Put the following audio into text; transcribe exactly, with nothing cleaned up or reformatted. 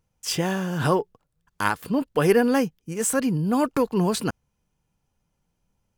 छ्या हौ, आफ्नो पहिरनलाई यसरी नटोक्नुहोस् न।